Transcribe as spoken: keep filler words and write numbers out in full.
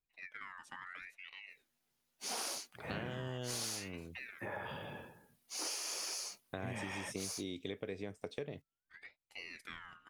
Ah, ah, sí, sí, sí. ¿Y qué le pareció? Está chévere.